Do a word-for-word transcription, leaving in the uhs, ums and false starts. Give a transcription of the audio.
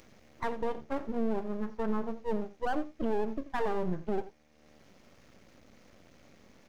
Alberto vivía en una zona residencial idéntica a la de Matías.